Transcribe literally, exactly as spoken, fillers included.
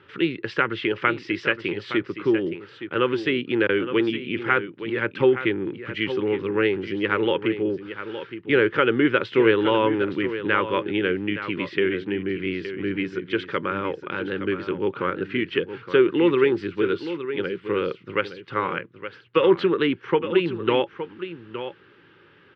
establishing a fantasy setting is super cool. And obviously, you know, when you, you've had you had Tolkien produce The Lord of the Rings, and you had a lot of people, you know, kind of move that story along, and we've now got, you know, new T V series, new movies, movies that just come out, and then movies that will come out in the future. So Lord of the Rings is with us, you know, for the rest of time. But ultimately, probably not.